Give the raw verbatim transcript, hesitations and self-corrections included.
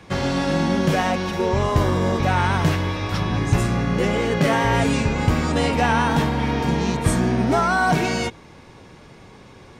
裏希望が崩れた夢が